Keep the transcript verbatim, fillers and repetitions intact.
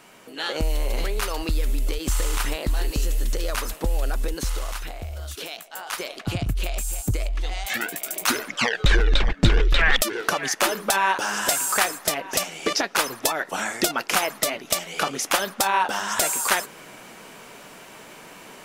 Man, rain on me every day, same pants. Money. Since the day I was born, I've been a star patch. Cat, daddy, cat, cat, daddy. Call me SpongeBob, stacking Krabby Patties. Bitch, I go to work, do my cat daddy. Call me SpongeBob, stacking Krabby.